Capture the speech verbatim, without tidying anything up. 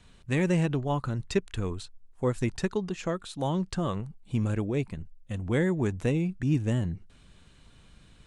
There they had to walk on tiptoes, for if they tickled the shark's long tongue, he might awaken, and where would they be then?